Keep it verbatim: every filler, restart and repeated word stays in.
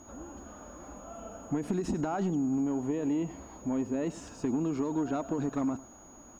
Uma infelicidade, no meu ver ali, Moisés, segundo jogo já por reclamar